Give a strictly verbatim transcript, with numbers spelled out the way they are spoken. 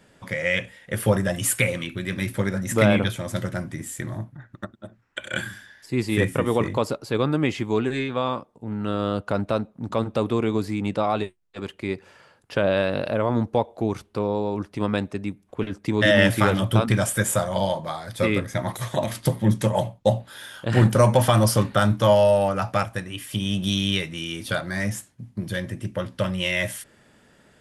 che è, è fuori dagli schemi, quindi a me fuori dagli schemi mi Vero. piacciono sempre tantissimo. Sì, sì, è Sì, sì, proprio sì. qualcosa. Secondo me ci voleva un, eh, cantan- un cantautore così in Italia perché cioè, eravamo un po' a corto ultimamente di quel tipo di Eh, musica. fanno C'è tutti la tanto. stessa roba, eh, certo che Sì, siamo a corto, purtroppo. Purtroppo fanno soltanto la parte dei fighi e di, cioè a me s- gente tipo il Tony F.